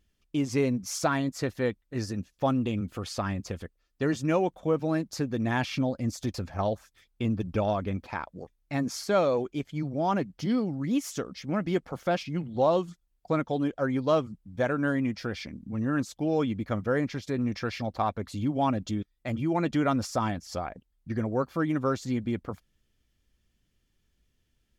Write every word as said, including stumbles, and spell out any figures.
is in scientific, is in funding for scientific. There's no equivalent to the National Institutes of Health in the dog and cat world. And so if you want to do research, you want to be a professional, you love clinical, or you love veterinary nutrition. When you're in school, you become very interested in nutritional topics you want to do, and you want to do it on the science side. You're going to work for a university and be a professor.